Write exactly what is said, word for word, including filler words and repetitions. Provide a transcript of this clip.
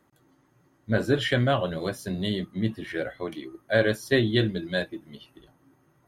Mazal ccamaɣ n wass-nni mi tejreḥ ul-iw, ar ass-a yal melmi ad t-id-mmektiɣ.